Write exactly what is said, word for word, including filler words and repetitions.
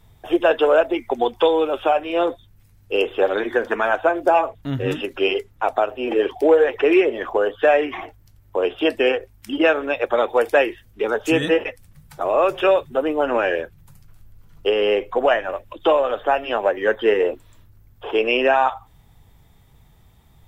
La fiesta del chocolate, como todos los años, eh, se realiza en Semana Santa, uh-huh. Es decir que a partir del jueves que viene, el jueves seis, jueves siete, viernes, eh, perdón, jueves seis, viernes siete, ¿sí? Sábado ocho, domingo nueve. Eh, bueno, todos los años Bariloche genera